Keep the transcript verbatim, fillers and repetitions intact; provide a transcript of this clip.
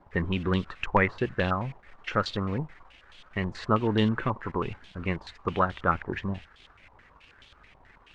Then he blinked twice at Val, trustingly, and snuggled in comfortably against the Black Doctor's neck.